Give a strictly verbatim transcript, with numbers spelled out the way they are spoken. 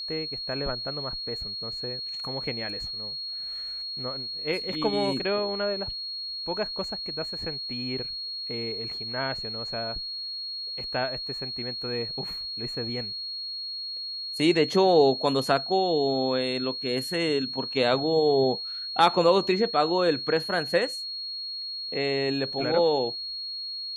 que estar levantando más peso. Entonces, es como genial eso, ¿no? No, es, es como, Sí, creo, una de las pocas cosas que te hace sentir eh, el gimnasio, ¿no? O sea, esta, este sentimiento de, uff, lo hice bien. sí, de hecho, cuando saco eh, lo que es el, porque hago, ah, cuando hago tríceps hago el press francés, eh, le Claro. pongo